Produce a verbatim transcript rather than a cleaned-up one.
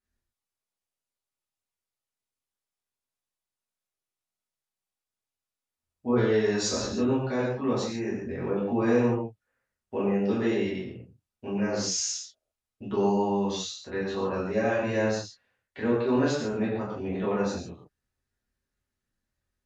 Pues haciéndole un cálculo así de, de buen cubero, poniéndole unas dos, tres horas diarias, creo que unas tres mil, cuatro mil horas en total.